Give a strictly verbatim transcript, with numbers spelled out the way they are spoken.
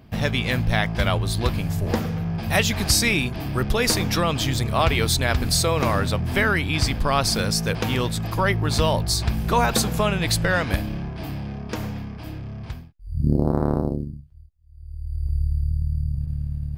heavy impact that I was looking for. As you can see, replacing drums using AudioSnap and Sonar is a very easy process that yields great results. Go have some fun and experiment.